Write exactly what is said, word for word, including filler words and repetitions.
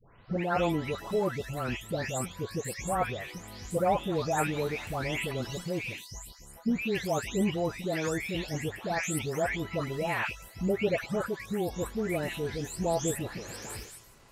can not only record the time spent on specific projects, but also evaluate its financial implications. Features like invoice generation and dispatching directly from the app make it a perfect tool for freelancers and small businesses.